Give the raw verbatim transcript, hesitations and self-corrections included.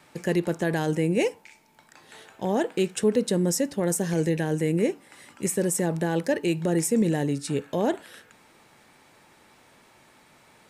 करी पत्ता डाल देंगे और एक छोटे चम्मच से थोड़ा सा हल्दी डाल देंगे। इस तरह से आप डालकर एक बार इसे मिला लीजिए और